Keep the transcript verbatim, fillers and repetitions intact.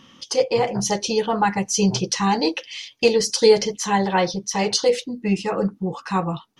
Er im Satiremagazin Titanic, illustrierte zahlreiche Zeitschriften, Bücher und Buchcover.